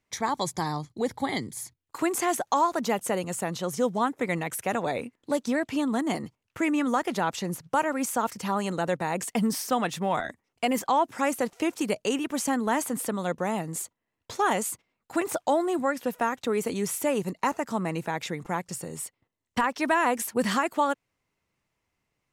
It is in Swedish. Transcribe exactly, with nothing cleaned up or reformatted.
Travel style with Quince. Quince has all the jet-setting essentials you'll want for your next getaway, like European linen, premium luggage options, buttery soft Italian leather bags, and so much more. And is all priced at fifty to eighty percent less than similar brands. Plus, Quince only works with factories that use safe and ethical manufacturing practices. Pack your bags with high-quality...